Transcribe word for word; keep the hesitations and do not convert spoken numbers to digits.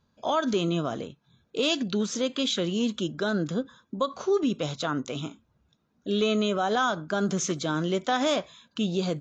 और देने वाले एक दूसरे के शरीर की गंध बखूबी पहचानते हैं। लेने वाला गंध से जान लेता है कि यह